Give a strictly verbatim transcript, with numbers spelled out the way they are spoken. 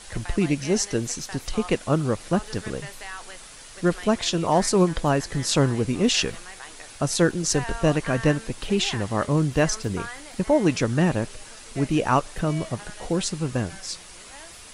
complete existence is to take it unreflectively. Reflection also implies concern with the issue, a certain sympathetic identification of our own destiny, if only dramatic, with the outcome of the course of events.